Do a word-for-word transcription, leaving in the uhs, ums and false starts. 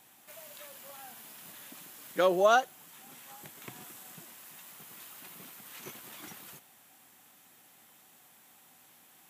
Go what?